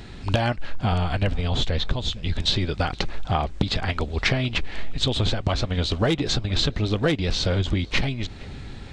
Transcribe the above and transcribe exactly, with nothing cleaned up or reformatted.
down, uh, and everything else stays constant, you can see that that uh, beta angle will change. It's also set by something as the radius, something as simple as the radius, so as we change